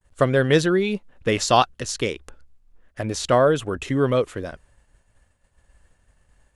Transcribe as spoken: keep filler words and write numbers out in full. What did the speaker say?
From their misery, they sought escape, and the stars were too remote for them.